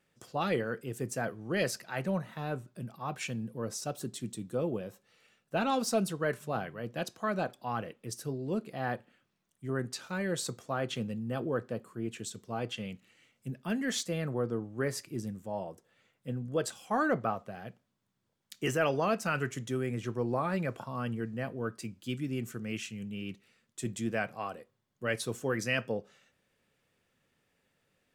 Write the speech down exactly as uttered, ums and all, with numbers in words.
supplier, if it's at risk, I don't have an option or a substitute to go with, that all of a sudden is a red flag, right? That's part of that audit, is to look at your entire supply chain, the network that creates your supply chain, and understand where the risk is involved. And what's hard about that is that a lot of times what you're doing is you're relying upon your network to give you the information you need to do that audit, right? So for example,